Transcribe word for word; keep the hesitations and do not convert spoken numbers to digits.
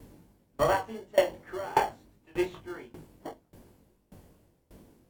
Or that sent Christ to this street.